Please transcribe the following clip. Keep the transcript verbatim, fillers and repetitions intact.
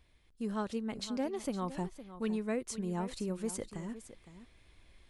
You hardly mentioned anything of her when you wrote to me after your visit there.